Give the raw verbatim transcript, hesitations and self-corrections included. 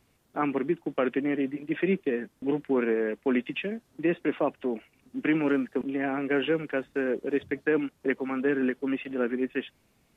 Am vorbit cu partenerii din diferite grupuri politice despre faptul, în primul rând, că ne angajăm ca să respectăm recomandările Comisiei de la Veneția